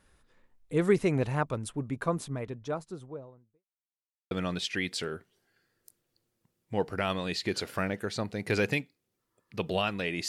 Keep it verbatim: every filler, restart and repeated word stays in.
everything that happens would be consummated just as well. Living on the streets are more predominantly schizophrenic or something? Because I think the blonde lady